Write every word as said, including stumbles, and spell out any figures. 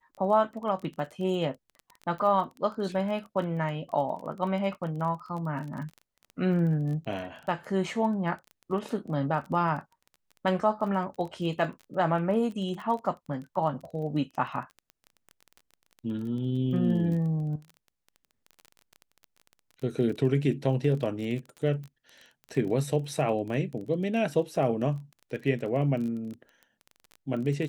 เพราะว่าพวกเราปิดประเทศแล้วก็ก็คือไม่ให้คนในออกแล้วก็ไม่ให้คนนอกเข้ามานะอืมอ่าแต่คือช่วงเนี้ยรู้สึกเหมือนแบบว่ามันก็กำลังโอเคแต่แต่มันไม่ได้ดีเท่ากับเหมือนก่อนโควิดอะค่ะอือืมมก็คือธุรกิจท่องเที่ยวตอนนี้ก็ถือว่าซบเซาไหมผมก็ไม่น่าซบเซาเนาะแต่เพียงแต่ว่ามันมันไม่ใช่